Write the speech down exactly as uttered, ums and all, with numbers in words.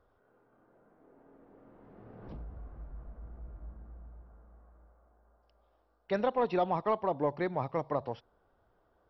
केन्द्रापड़ा जिला महाकालपड़ा ब्लॉक रे महाकालपड़ा तहसील